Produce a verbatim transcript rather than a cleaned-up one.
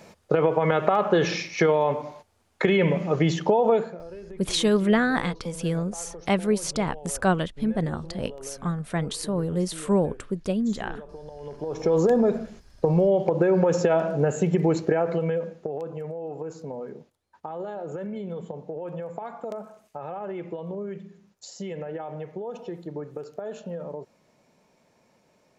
Треба пам'ятати, що крім військових... With Chauvelin at his heels, every step the Scarlet Pimpernel takes on French soil is fraught with danger. Тому подивимося, наскільки будуть сприятливими погодні умови весною. Але за мінусом погоднього фактора аграрії планують всі наявні площі, які будуть безпечні,